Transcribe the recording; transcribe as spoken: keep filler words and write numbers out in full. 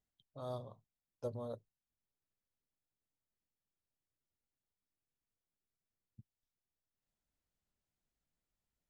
اه. ده ما